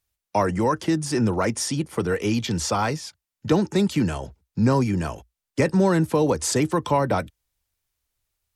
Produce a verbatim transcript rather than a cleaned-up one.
Are your kids in the right seat for their age and size? Don't think you know. Know you know. Get more info at safer car dot com.